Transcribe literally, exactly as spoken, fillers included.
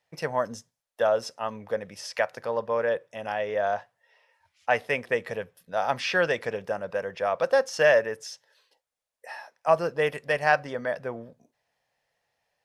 Tim Hortons does, I'm going to be skeptical about it, and I uh, I think they could have. I'm sure they could have done a better job. But that said, it's other they'd they'd have the Amer- the